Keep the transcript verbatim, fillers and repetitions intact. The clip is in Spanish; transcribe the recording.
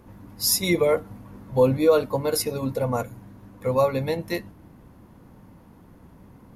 Seward volvió al comercio de ultramar, probablemente